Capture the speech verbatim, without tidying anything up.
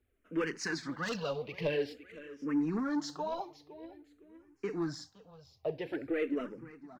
what it says for grade level, because when you were in school, it was a different grade level.